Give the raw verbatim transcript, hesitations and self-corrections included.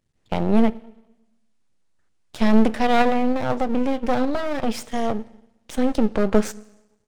Yani yine kendi kararlarını alabilirdi ama işte sanki babası